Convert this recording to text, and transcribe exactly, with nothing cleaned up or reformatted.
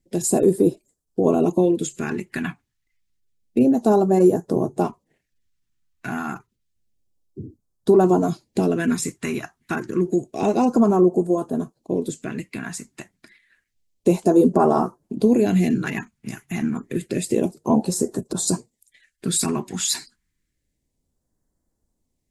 tässä Y F I-puolella koulutuspäällikkönä viime talven ja tuota, ää, tulevana talvena sitten, ja, tai luku, alkavana lukuvuotena koulutuspäällikkönä sitten tehtäviin palaa Turjan Henna, ja, ja Hennan yhteystiedot onkin sitten tuossa lopussa.